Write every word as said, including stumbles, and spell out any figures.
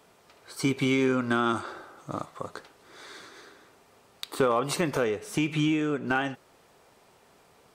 C P U, nah, oh fuck. So I'm just gonna tell you, C P U nine